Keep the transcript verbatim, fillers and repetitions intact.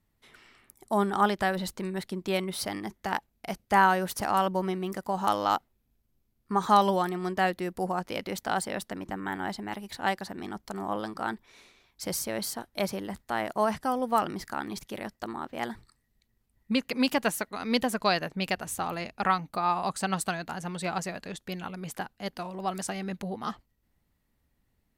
on alitajuisesti myöskin tiennyt sen, että että tämä on just se albumi, minkä kohdalla mä haluan, niin mun täytyy puhua tietyistä asioista, mitä mä en ole esimerkiksi aikaisemmin ottanut ollenkaan sessioissa esille, tai ole ehkä ollut valmiskaan niistä kirjoittamaan vielä. Mikä, mikä tässä, mitä sä koet, että mikä tässä oli rankkaa? Onko sä nostanut jotain semmoisia asioita just pinnalle, mistä et ole ollut valmis aiemmin puhumaan?